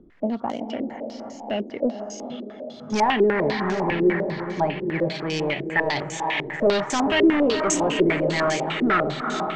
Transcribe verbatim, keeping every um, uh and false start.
I hope that answered that too. Yeah, no, no, really, like, beautifully said. So if somebody is listening and they're like, hmm,